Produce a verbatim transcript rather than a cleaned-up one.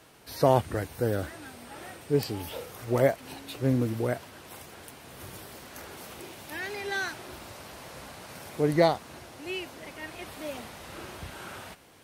soft right there. This is wet, extremely wet. What do you got?